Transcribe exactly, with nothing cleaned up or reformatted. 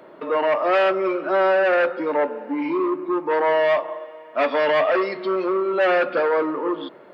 رأى من آيات ربه الكبرى أفرأيتم اللات والعزى